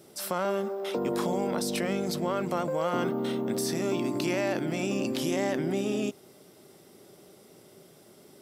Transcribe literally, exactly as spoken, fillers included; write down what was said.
It's fun, you pull my strings one by one until you get me, get me.